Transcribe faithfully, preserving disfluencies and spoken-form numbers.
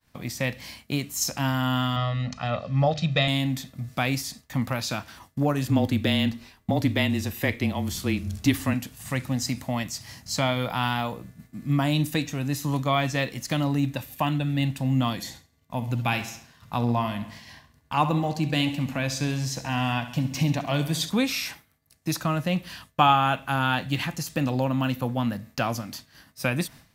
We said it's um, a multi-band bass compressor. What is multi-band? Multi-band is affecting obviously different frequency points. So uh, main feature of this little guy is that it's going to leave the fundamental note of the bass alone. Other multi-band compressors uh, can tend to over-squish this kind of thing, but uh, you'd have to spend a lot of money for one that doesn't. So this